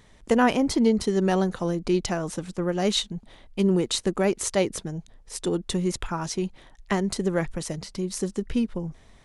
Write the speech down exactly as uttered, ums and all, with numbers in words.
Then I entered into the melancholy details of the relation in which the great statesman stood to his party and to the representatives of the people.